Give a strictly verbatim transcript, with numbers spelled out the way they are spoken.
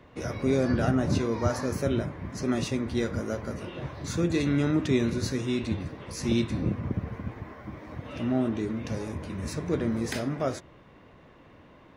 akwai wanda ana cewa ba sa sallah suna shan giya kaza kaza. Soja in ya mutu yanzu sayidi ne sayidi ne amma wanda ya mutu yaki ne saboda me yasa an ba su